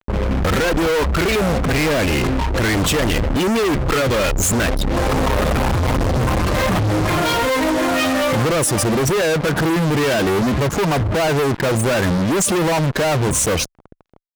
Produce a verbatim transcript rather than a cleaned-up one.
Радио Крым Реалии. Крымчане имеют право знать. Здравствуйте, друзья, это Крым Реалии. У микрофона Павел Казарин. Если вам кажется, что